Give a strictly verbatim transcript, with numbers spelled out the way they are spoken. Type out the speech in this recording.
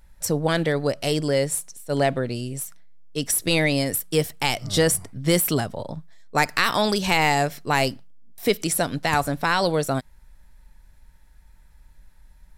to wonder what A-list celebrities experience if at just this level. Like, I only have like fifty something thousand followers on